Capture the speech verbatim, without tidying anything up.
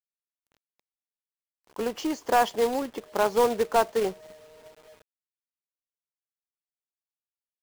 включи страшный мультик про зомби коты